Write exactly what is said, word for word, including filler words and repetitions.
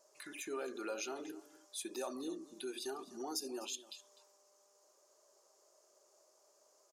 culturel de la jungle, ce dernier devient moins énergique.